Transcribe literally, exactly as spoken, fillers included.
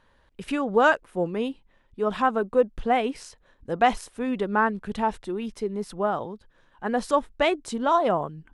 If you'll work for me, you'll have a good place, the best food a man could have to eat in this world, and a soft bed to lie on."